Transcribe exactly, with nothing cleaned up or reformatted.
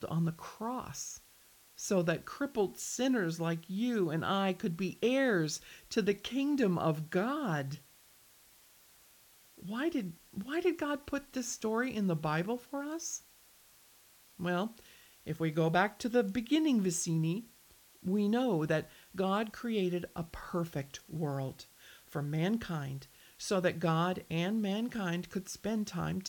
on the cross so that crippled sinners like you and I could be heirs to the kingdom of God. Why did, why did God put this story in the Bible for us? Well, if we go back to the beginning, Vicini, we know that God created a perfect world for mankind so that God and mankind could spend time